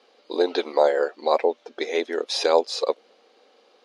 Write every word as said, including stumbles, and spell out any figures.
Lindenmayer modeled the behavior of cells of